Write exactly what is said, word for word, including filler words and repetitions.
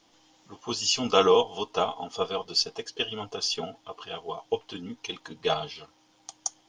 L'opposition d'alors vota en faveur de cette expérimentation après avoir obtenu quelques gages.